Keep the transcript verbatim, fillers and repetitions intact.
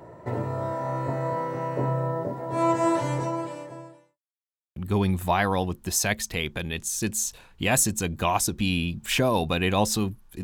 Going viral with the sex tape, and it's it's yes, it's a gossipy show, but it also